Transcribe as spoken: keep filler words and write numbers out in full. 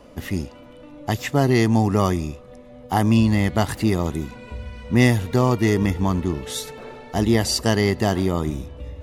اکبر مولایی، امین بختیاری، مهرداد مهمان دوست، علی اصغر دریایی،